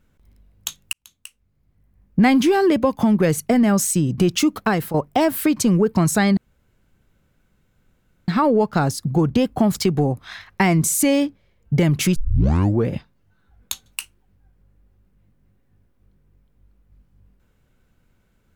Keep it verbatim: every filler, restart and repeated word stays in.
Nigerian Labour Congress N L C dey chook eye for everything wey concern how workers go dey comfortable and say dem treat well.